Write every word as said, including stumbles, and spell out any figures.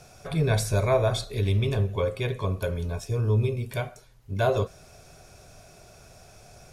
Máquinas cerradas eliminan cualquier contaminación lumínica dado